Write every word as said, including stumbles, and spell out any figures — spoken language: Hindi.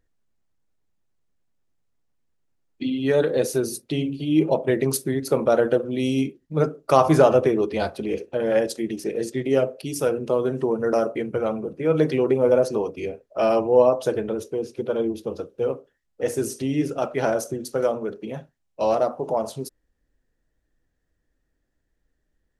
यार एसएसडी की ऑपरेटिंग स्पीड्स कंपैरेटिवली मतलब काफी ज्यादा तेज होती हैं एक्चुअली एचडीडी से। एचडीडी आपकी seven thousand two hundred RPM पे काम करती है और लाइक लोडिंग वगैरह स्लो होती है। अ, वो आप सेकेंडरी स्पेस की तरह यूज कर सकते हो। एसएसडीज आपकी हायर स्पीड्स पे काम करती हैं और आपको कांस्टेंट